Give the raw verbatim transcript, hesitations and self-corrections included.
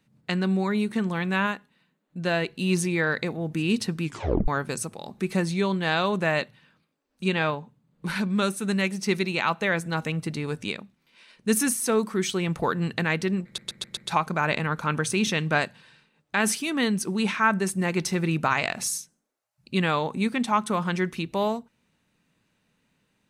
And the more you can learn that, the easier it will be to be more visible, because you'll know that, you know, most of the negativity out there has nothing to do with you. This is so crucially important, and I didn't t- t- talk about it in our conversation, but as humans, we have this negativity bias. You know, you can talk to a hundred people